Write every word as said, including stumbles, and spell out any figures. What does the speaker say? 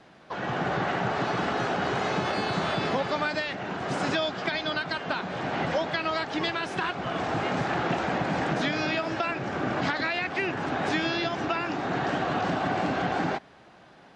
ここまで出場機会のなかった岡野が決めました。じゅうよんばん輝くじゅうよんばん。